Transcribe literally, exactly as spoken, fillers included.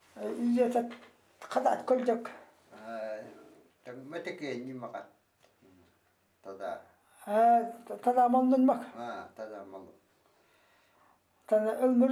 إذا تقطعت كل جك. ما تكيني مقط. تدا. آه تدا مالن مك. آه تدا مالن. تدا المر